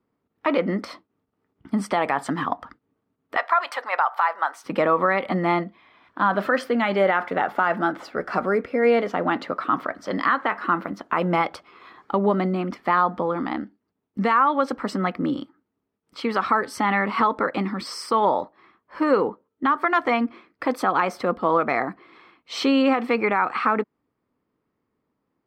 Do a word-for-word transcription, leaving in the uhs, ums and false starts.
I didn't. Instead, I got some help. It probably took me about five months to get over it. And then uh, the first thing I did after that five months recovery period is I went to a conference. And at that conference, I met a woman named Val Bullerman. Val was a person like me. She was a heart-centered helper in her soul who, not for nothing, could sell ice to a polar bear. She had figured out how to